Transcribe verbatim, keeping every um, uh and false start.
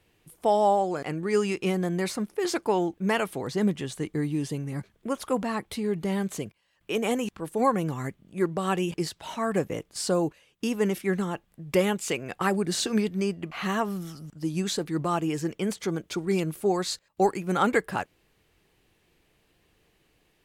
fall and reel you in, and there's some physical metaphors, images that you're using there. Let's go back to your dancing. In any performing art, your body is part of it. So even if you're not dancing, I would assume you'd need to have the use of your body as an instrument to reinforce or even undercut.